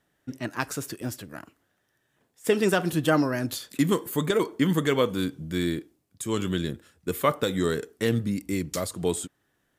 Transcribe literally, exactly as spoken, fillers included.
and access to Instagram. Same thing's happened to Jamorant. Even forget even forget about the the two hundred million. The fact that you're an N B A basketball